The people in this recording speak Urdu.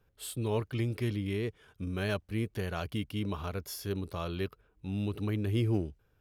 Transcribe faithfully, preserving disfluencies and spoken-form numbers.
اسنورکلنگ کے لیے میں اپنی تیراکی کی مہارت سے متعلق مطمئن نہیں ہوں۔